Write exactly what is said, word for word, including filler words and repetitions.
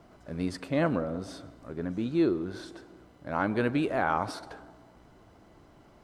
And these cameras are going to be used, and I'm going to be asked